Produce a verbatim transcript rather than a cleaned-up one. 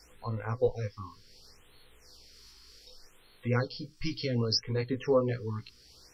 on an Apple iPhone. The I P camera is connected to our network